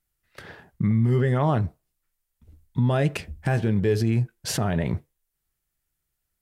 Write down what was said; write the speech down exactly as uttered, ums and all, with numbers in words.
Moving on. Mike has been busy signing.